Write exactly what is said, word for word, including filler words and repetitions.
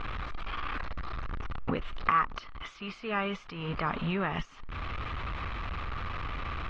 with at c c i s d dot u s